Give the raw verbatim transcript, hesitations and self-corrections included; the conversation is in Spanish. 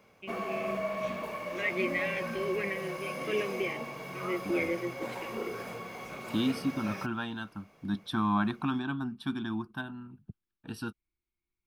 Eh, vallenato, bueno, más bien colombiano. No sé si hayas escuchado eso. Sí, sí, conozco el vallenato. De hecho, varios colombianos me han dicho que les gustan esos